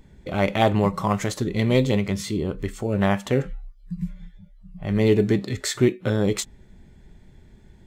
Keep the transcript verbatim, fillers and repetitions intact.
I add more contrast to the image, and you can see a before and after. I made it a bit excre uh, ex